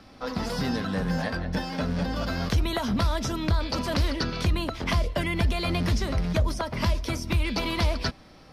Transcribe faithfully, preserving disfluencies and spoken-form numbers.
Sinirlerine. Kimi lahmacundan utanır, kimi her önüne gelene gıcık. Ya uzak herkes birbirine.